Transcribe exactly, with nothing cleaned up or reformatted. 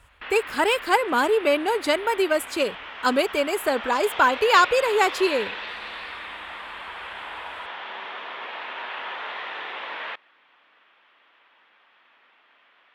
તે ખરેખર મારી બહેનનો જન્મદિવસ છે. અમે તેને સરપ્રાઈઝ પાર્ટી આપી રહ્યા છીએ.